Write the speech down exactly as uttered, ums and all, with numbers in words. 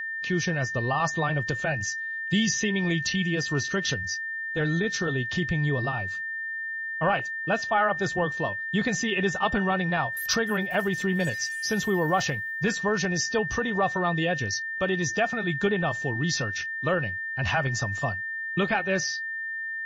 execution as the last line of defense. These seemingly tedious restrictions, they're literally keeping you alive. Alright, let's fire up this workflow. You can see it is up and running now, triggering every three minutes. Since we were rushing, this version is still pretty rough around the edges, but it is definitely good enough for research, learning, and having some fun. Look at this.